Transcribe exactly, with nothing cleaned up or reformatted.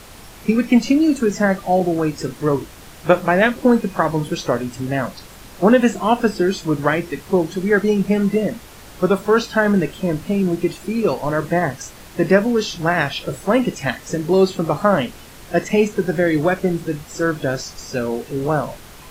He would continue to attack all the way to Brody, but by that point the problems were starting to mount. One of his officers would write that, quote, "We are being hemmed in. For the first time in the campaign we could feel on our backs the devilish lash of flank attacks and blows from behind, a taste of the very weapons that had served us so well."